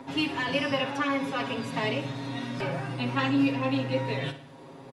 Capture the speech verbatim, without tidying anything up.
Keep a little bit of time so I can study. And how do you how do you get there?